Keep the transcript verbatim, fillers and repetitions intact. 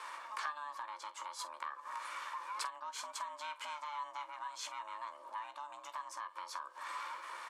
탄원서를 제출했습니다. 전국 신천지 피해자 연대 위반 십여 명은 여의도 민주당사 앞에서